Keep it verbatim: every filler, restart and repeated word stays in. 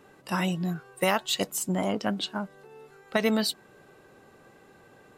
deine wertschätzende Elternschaft, bei dem es